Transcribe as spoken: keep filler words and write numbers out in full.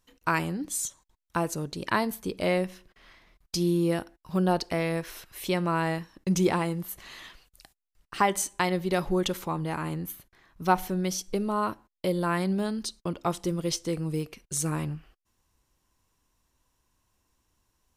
eins, also die eins, die elf, die hundertelf, viermal die eins, halt eine wiederholte Form der eins, war für mich immer Alignment und auf dem richtigen Weg sein.